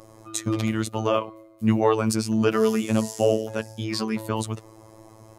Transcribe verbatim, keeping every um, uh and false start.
Two meters below, New Orleans is literally in a bowl that easily fills with